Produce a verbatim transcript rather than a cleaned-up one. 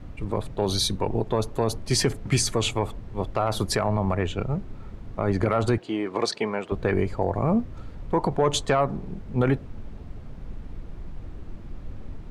в този си бъбъл, т.е. ти се вписваш в, в тази социална мрежа, а, изграждайки връзки между тебе и хора, толкова повече тя, нали,